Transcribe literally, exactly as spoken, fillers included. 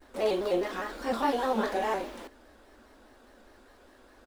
ใจเย็นๆนะคะค่อยๆเล่ามาก็ได้